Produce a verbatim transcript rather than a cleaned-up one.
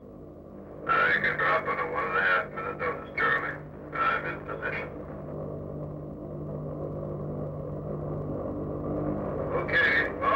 Uh, you can drop on a one and a half minute notice, Charlie. I'm in position. Okay.